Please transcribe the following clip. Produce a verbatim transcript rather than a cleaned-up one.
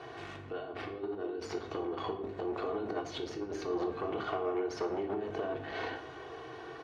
به افراد در استخدام خود امکان دسترسی به سازوکار خبررسانی بهتر